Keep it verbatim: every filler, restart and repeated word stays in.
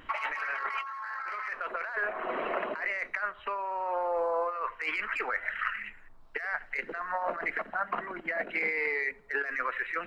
Cruce Totoral, área de descanso de Yanquihue. Ya estamos manifestando ya que en la negociación